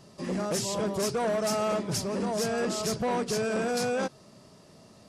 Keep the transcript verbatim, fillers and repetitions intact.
عشق تو دارم عشق پاکه